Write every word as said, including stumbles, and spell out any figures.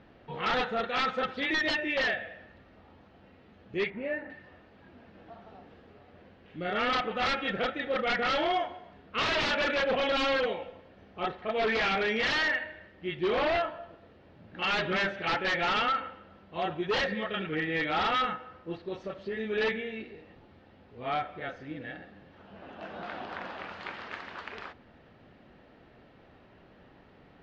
भारत सरकार सब्सिडी देती है। देखिए, मैं राणा प्रताप की धरती पर बैठा हूं, आज आकर के बोल रहा हूं, और खबर ये आ रही है कि जो गाय भैंस काटेगा और विदेश मटन भेजेगा उसको सब्सिडी मिलेगी। वाह, क्या सीन है।